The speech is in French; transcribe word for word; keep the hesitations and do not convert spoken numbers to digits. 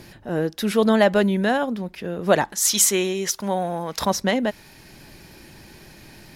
euh, toujours dans la bonne humeur. Donc euh, voilà, si c'est ce qu'on transmet... Bah...